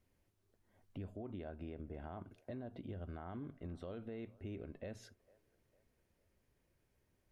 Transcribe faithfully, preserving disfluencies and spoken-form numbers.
Die Rhodia GmbH änderte ihren Namen in Solvay P und S